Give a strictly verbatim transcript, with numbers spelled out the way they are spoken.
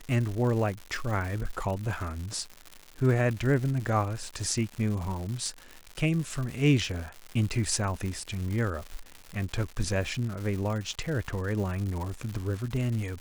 and warlike tribe called the Huns, who had driven the Goths to seek new homes, came from Asia into southeastern Europe and took possession of a large territory lying north of the river Danube.